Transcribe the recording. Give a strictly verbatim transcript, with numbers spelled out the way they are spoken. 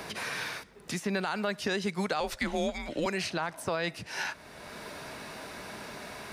Die sind in einer anderen Kirche gut aufgehoben, ohne Schlagzeug.